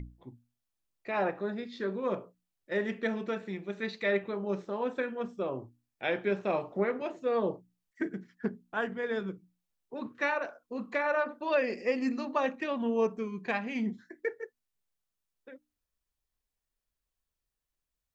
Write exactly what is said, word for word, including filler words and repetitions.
Cara, quando a gente chegou, ele perguntou assim: vocês querem com emoção ou sem emoção? Aí o pessoal, com emoção. Aí, beleza. O cara, o cara foi, ele não bateu no outro carrinho.